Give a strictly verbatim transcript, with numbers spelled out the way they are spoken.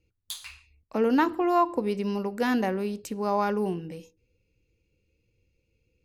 Olunaku lwokubiri mu Luganda luyitibwa Walumbe.